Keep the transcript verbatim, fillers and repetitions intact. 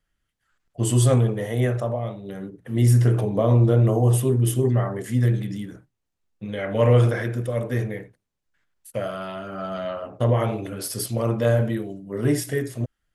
خصوصا ان هي طبعا ميزه الكومباوند ده ان هو سور بسور مع مفيده الجديده، ان عماره واخده حته ارض هناك. فطبعا الاستثمار ده والريل ستيت في